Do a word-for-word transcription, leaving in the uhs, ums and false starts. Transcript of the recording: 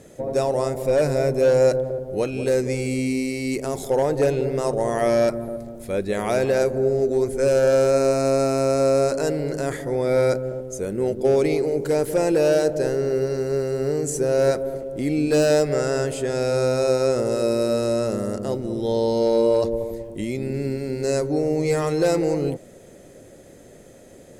قدر فهدى والذي أخرج المرعى فجعله غثاء أحوى سنقرئك فلا تنسى إلا ما شاء الله إنه يعلم